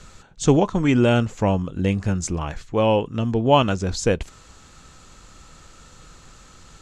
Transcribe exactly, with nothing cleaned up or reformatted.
So what can we learn from Lincoln's life? Well, number one, as I've said,